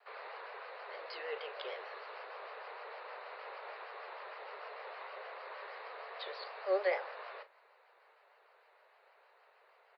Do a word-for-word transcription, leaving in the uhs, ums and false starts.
And do it again. Just pull down.